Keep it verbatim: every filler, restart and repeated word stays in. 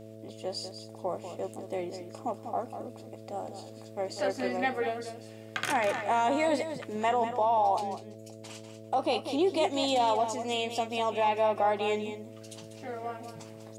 It's just horse shields and thirties. Come apart, looks like it does. It's very circular. It never does. Alright, uh, here's Metal Ball. Okay, can you get me, uh, what's his name? Something El Drago, Guardian? Sure, why?